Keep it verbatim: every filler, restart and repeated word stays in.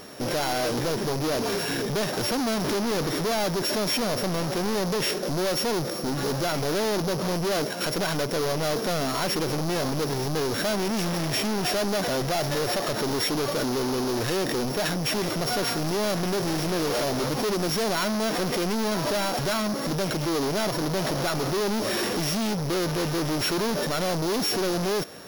نتاع وزارة الموضوعات به ثم إمكانية بطبيعة ديكستنسيون ثم إمكانية باش مواصلة الدعم هذا والبنك مونديال خاطر احنا توا نعطينا عشرة بالمئة من هذا الجمال الخامي نجم نمشيو إن شاء الله بعد موافقة الهياكل نتاعها نمشيو ل خمسطاش بالمئة من هذا الجمال الخامي وبالتالي مازال عندنا إمكانية نتاع دعم البنك الدولي. نعرف البنك الدعم الدولي يجيب بشروط معناها ميسرة وميسرة